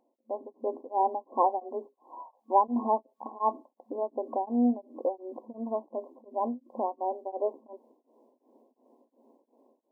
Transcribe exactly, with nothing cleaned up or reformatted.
Das ist jetzt eher eine Frage an dich. Wann habt ihr begonnen, mit ähm, Teamreflex zusammenzuarbeiten? War das schon